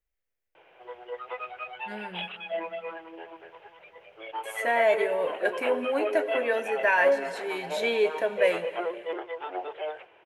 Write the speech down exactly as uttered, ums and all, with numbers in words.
Hum. Sério, eu tenho muita curiosidade de de ir também.